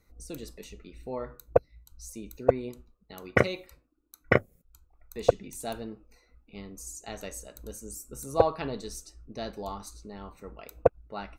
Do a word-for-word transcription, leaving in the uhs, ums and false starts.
So just bishop e four, c three, now we take, bishop e seven, and as I said, this is this is all kind of just dead lost now for white. Black